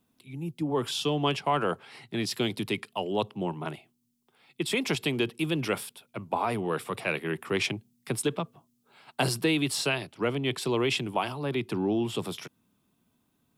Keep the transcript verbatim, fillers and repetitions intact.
you need to work so much harder, and it's going to take a lot more money. It's interesting that even drift, a byword for category creation, can slip up. As David said, revenue acceleration violated the rules of a